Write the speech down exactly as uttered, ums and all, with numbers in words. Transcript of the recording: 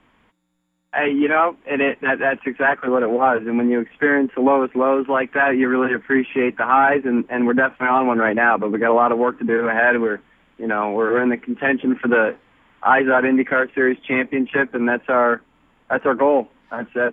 Uh, you know, and it, that, that's exactly what it was. And when you experience the lowest lows like that, you really appreciate the highs, and, and we're definitely on one right now, but we got a lot of work to do ahead. We're, you know, we're in the contention for the I Z O D IndyCar Series Championship, and that's our, that's our goal. That's, that's